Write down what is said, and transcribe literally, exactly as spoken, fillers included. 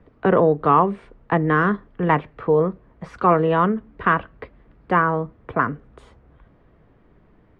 yr ogof, yna, Lerpwl, ysgolion, parc, dal, plant.